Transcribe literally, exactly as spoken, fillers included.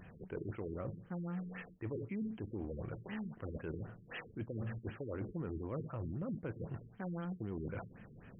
den frågan. Det var ytterst ovanligt på den tiden. Utan det svarade kommunen, det var en annan person som gjorde det.